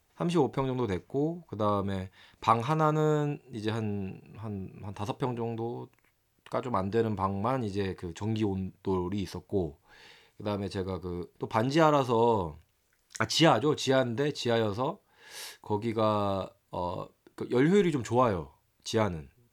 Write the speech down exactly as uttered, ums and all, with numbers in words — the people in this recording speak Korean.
삼십오 평 정도 됐고, 그 다음에 방 하나는 이제 한 한 한 다섯 평 정도가 좀 안 되는 방만 이제 그 전기 온돌이 있었고, 그 다음에 제가 그 또 반지하라서 아 지하죠 지하인데 지하여서 거기가 어 그 열 효율이 좀 좋아요. 지하는